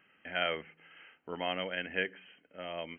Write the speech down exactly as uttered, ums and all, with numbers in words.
have Romano and Hicks um,